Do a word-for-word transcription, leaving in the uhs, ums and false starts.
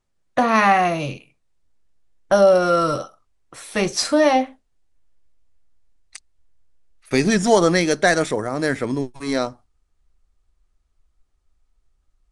带呃翡翠。翡翠做的那个戴到手上那是什么东西啊？